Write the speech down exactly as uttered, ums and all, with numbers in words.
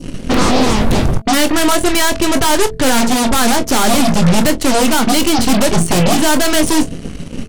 महकमा मौसमियात के मुताबिक कराची में पारा चालीस डिग्री तक चढ़ेगा, लेकिन शिद्दत इससे भी ज्यादा महसूस